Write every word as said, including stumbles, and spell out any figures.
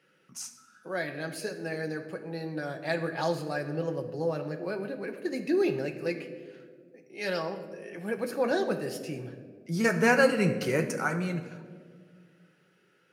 Right, and I'm sitting there, and they're putting in uh, Edward Elzeli in the middle of a blowout. I'm like, what, what, what, what are they doing? Like, like, you know, what, what's going on with this team? Yeah, that I didn't get. I mean,